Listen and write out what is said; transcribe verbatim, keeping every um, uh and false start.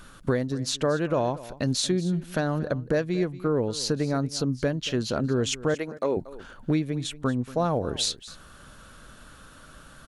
Brandon started off and soon found a bevy of girls sitting on some benches under a spreading oak, weaving spring flowers.